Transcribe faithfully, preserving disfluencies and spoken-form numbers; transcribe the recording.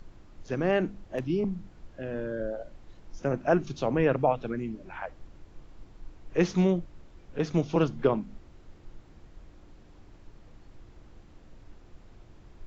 زمان قديم آه سنه ألف وتسعمية وأربعة وتمانين ولا حاجه، اسمه اسمه فورست جامب.